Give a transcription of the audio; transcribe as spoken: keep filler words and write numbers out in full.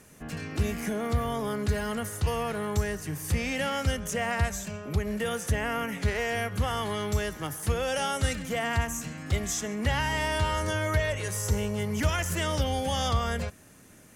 We could roll on down to Florida with your feet on the dash. Windows down, hair blowing with my foot on the gas. And Shania on the radio singing, you're still the one.